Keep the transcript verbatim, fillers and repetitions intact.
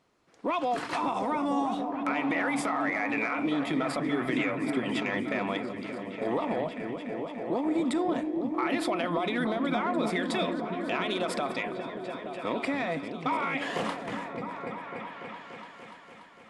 Rubble! Oh, Rubble! I'm very sorry. I did not mean to mess up your video, Mister Engineering Family. Rubble? What were you doing? I just want everybody to remember that I was here, too. And I need a stuffed animal. Okay. Bye!